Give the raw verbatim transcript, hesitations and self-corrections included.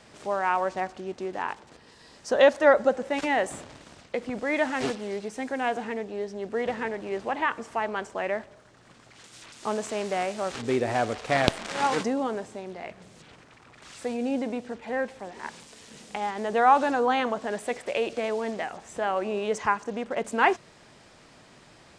four hours after you do that. So if there, but the thing is, if you breed one hundred ewes, you synchronize one hundred ewes, and you breed one hundred ewes, what happens five months later on the same day? Or be to have a calf. They're all due on the same day. So you need to be prepared for that. And they're all going to land within a six to eight day window. So you just have to be, it's nice.